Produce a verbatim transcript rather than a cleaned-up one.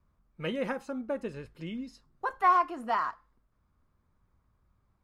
May I have some beverages, please? What the heck is that?